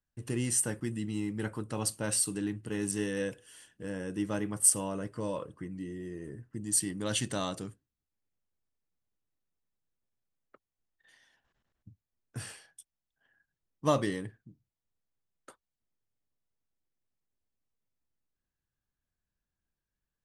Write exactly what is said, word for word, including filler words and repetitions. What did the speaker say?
interista e quindi mi, mi raccontava spesso delle imprese eh, dei vari Mazzola e co, e quindi, quindi sì, me l'ha citato. Va bene,